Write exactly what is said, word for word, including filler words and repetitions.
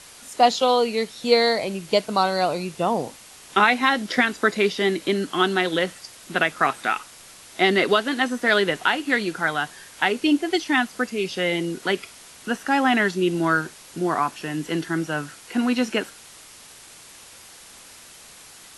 special. You're here and you get the monorail or you don't. I had transportation in on my list that I crossed off. And it wasn't necessarily this. I hear you, Carla. I think that the transportation, like, the Skyliners need more more options in terms of, can we just get